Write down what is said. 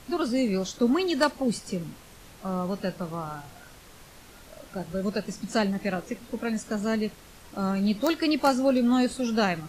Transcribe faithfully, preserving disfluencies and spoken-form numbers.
который заявил, что мы не допустим э, вот этого, как бы, вот этой специальной операции, как вы правильно сказали, э, не только не позволим, но и осуждаем.